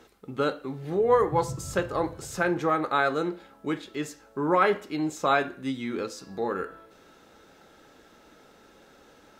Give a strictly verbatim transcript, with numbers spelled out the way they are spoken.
The war was set on San Juan Island, which is right inside the U S border.